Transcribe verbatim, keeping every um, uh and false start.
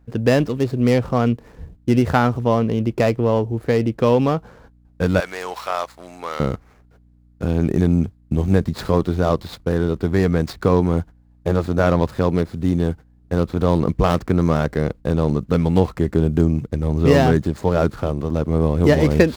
de band, of is het meer gewoon, jullie gaan gewoon en jullie kijken wel hoe ver jullie komen? Het lijkt me heel gaaf om uh, uh, in een nog net iets grotere zaal te spelen, dat er weer mensen komen en dat we daar dan wat geld mee verdienen en dat we dan een plaat kunnen maken en dan het helemaal nog een keer kunnen doen en dan zo ja. een beetje vooruit gaan. Dat lijkt me wel heel ja, mooi. Ja, ik vind,